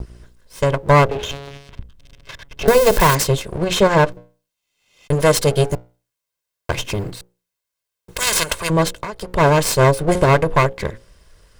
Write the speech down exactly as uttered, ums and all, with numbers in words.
said Barbie. During the passage, we shall have to investigate the questions. At present, we must occupy ourselves with our departure.